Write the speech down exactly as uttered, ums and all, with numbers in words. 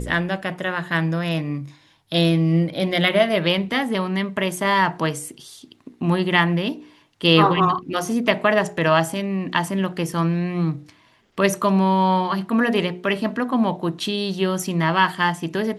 Ando acá trabajando en, en, en el área de ventas de una empresa pues gi- muy grande que, bueno, Ajá. no sé si te acuerdas, pero hacen, hacen lo que son pues como, ay, ¿cómo lo diré? Por ejemplo, como cuchillos y navajas y todo ese